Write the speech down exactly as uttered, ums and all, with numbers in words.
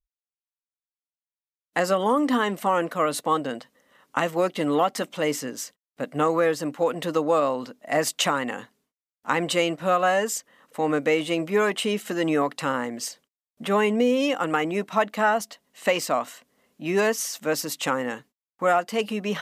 As a long-time foreign correspondent, I've worked in lots of places, but nowhere as important to the world as China. I'm Jane Perlez, former Beijing bureau chief for the New York Times. Join me on my new podcast, Face Off, U S versus China, where I'll take you behind